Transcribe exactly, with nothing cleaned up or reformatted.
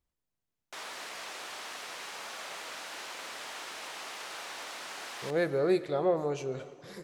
Oui, bah oui, clairement, moi je,